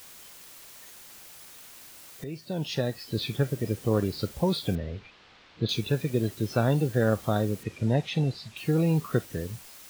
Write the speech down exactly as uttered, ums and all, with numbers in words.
Based on checks the certificate authority is supposed to make, the certificate is designed to verify that the connection is securely encrypted